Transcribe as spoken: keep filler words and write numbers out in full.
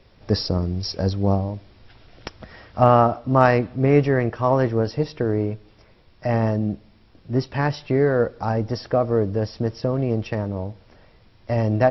the sons as well. Uh, my major in college was history, and this past year I discovered the Smithsonian Channel, and that